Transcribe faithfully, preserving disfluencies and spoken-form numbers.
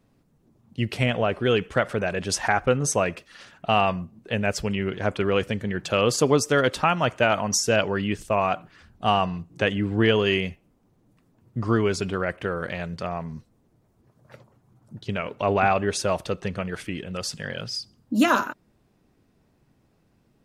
you can't like really prep for that. It just happens. Like, um, and that's when you have to really think on your toes. So was there a time like that on set where you thought, um, that you really grew as a director and, um, you know, allowed yourself to think on your feet in those scenarios? Yeah.